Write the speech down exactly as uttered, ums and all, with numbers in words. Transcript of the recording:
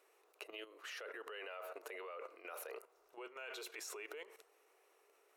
Can you shut your brain off and think about nothing? Wouldn't that just be sleeping?